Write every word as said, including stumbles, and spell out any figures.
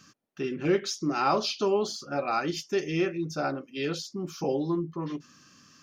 Den höchsten Ausstoß erreichte er in seinem ersten vollen Produktionsjahr.